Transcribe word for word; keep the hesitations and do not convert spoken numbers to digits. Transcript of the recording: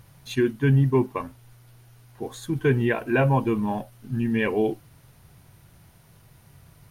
Monsieur Denis Baupin, pour soutenir l'amendement numéro